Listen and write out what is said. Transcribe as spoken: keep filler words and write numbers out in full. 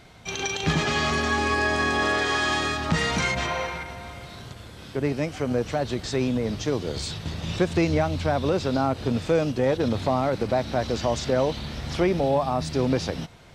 Good evening from the tragic scene in Childers. fifteen young travellers are now confirmed dead in the fire at the Backpackers Hostel. Three more are still missing.